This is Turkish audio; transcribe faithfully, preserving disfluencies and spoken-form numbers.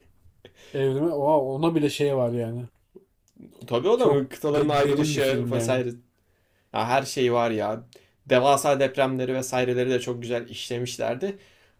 Evrime oha, ona bile şey var yani. Tabii o da kıtaların ayrılışı vesaire. Yani. Ya her şey var ya. Devasa depremleri vesaireleri de çok güzel işlemişlerdi.